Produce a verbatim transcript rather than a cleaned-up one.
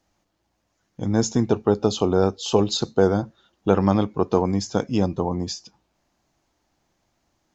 En esta interpreta a Soledad Sol Cepeda, la hermana del protagonista y antagonista.